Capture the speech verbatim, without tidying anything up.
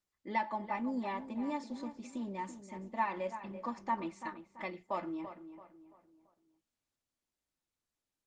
La compañía tenía sus oficinas centrales en Costa Mesa, California.